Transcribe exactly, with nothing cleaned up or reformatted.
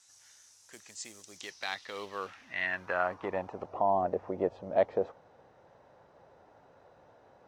could conceivably get back over and uh, get into the pond if we get some excess